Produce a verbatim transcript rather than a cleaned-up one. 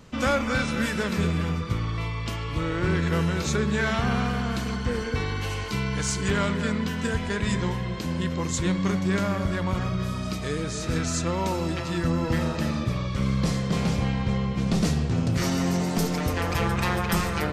Tardes, vida mía, déjame enseñarte que si alguien te ha querido y por siempre te ha de amar, ese soy yo.